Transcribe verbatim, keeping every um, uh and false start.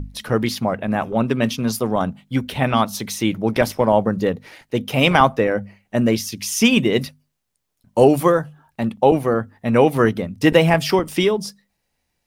It's Kirby Smart, and that one dimension is the run. You cannot succeed. Well, guess what Auburn did? They came out there and they succeeded over and over and over again. Did they have short fields?